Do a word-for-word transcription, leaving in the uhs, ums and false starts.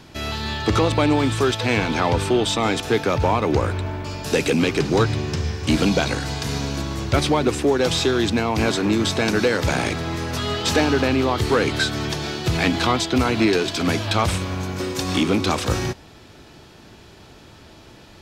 Because by knowing firsthand how a full-size pickup ought to work, they can make it work even better. That's why the Ford F-Series now has a new standard airbag, standard anti-lock brakes, and constant ideas to make tough even tougher.